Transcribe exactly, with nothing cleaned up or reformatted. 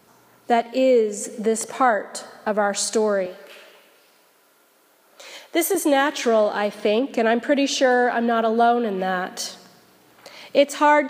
that is this part of our story. This is natural, I think, and I'm pretty sure I'm not alone in that. It's hard